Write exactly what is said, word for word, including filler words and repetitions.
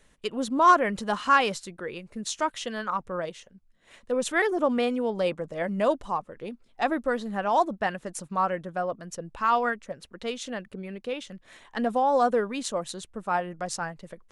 It was modern to the highest degree in construction and operation. There was very little manual labor there, no poverty. Every person had all the benefits of modern developments in power, transportation, and communication, and of all other resources provided by scientific